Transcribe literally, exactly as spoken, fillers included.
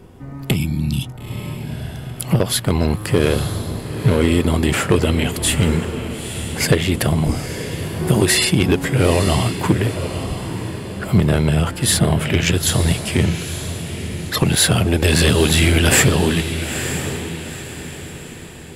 Hymni. Lorsque mon cœur, noyé dans des flots d'amertume, s'agite en moi, de roussi de pleurs lents à couler, comme une mer qui s'enfle et jette son écume sur le sable désert odieux la fait rouler.